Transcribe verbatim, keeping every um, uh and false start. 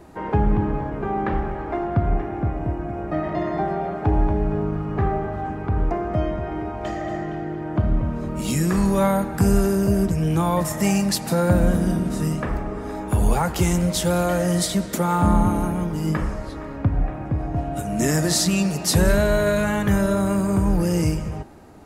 You are good and all things perfect. Oh, I can trust your promise. I've never seen you turn away.